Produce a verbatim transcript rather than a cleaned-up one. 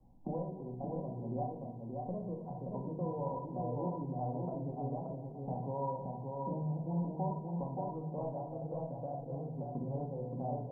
Pues, responsabilidad, responsabilidad. Creo que hace poquito la E U y la Europa sacó un, un post contando todas las personas que estaban haciendo sus primeros egresados.